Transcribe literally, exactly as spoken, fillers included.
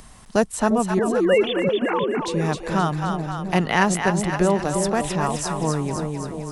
Let some of your to have come and ask them to build a sweat house for you.